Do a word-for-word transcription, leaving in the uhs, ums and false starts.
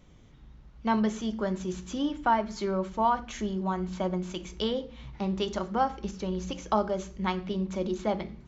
number sequence is T five zero four three one seven six A and date of birth is twenty six August nineteen thirty seven